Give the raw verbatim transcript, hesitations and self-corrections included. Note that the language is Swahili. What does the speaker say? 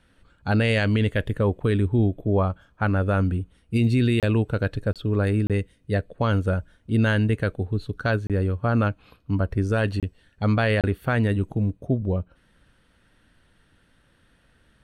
anayeamini katika ukweli huu kuwa hana dhambi. Injili ya Luka katika sura ile ya kwanza inaandika kuhusu kazi ya Yohana Mbatizaji ambaye alifanya jukumu kubwa